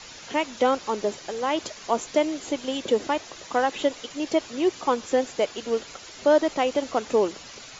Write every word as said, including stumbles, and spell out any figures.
Crack down on the elite, ostensibly to fight corruption, ignited new concerns that it would further tighten control.